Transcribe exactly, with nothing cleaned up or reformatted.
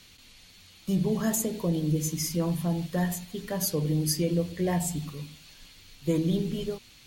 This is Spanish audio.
Dibújase con indecisión fantástica sobre un cielo clásico, de límpido